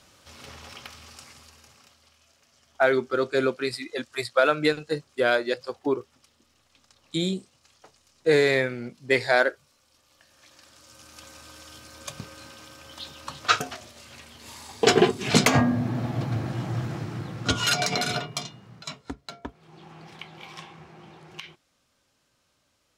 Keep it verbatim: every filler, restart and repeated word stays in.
algo, pero que lo, el principal ambiente ya, ya está oscuro. Y eh, dejar